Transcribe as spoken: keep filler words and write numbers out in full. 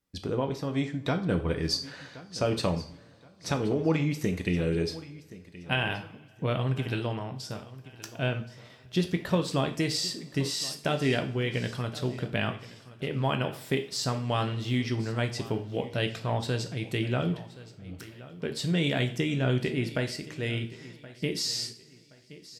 but there might be some of you who don't know what it is. So, Tom, tell me, what, what do you think a deload is? Ah, well, I want to give you the long answer. Um, just because, like, this this study that we're going to kind of talk about, it might not fit someone's usual narrative of what they class as a deload. But to me, a deload is basically, it's